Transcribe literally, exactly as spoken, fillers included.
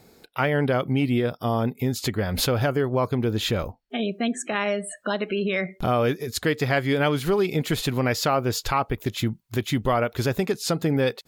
Ironed Out Media on Instagram. So Heather, welcome to the show. Hey, thanks, guys. Glad to be here. Oh, it's great to have you. And I was really interested when I saw this topic that you that you brought up, because I think it's something that